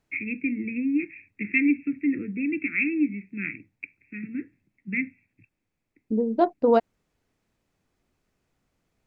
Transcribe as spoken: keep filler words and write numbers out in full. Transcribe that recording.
الحاجات اللي هي تخلي الشخص اللي قدامك عايز يسمعك، فاهمة؟ بس بالظبط.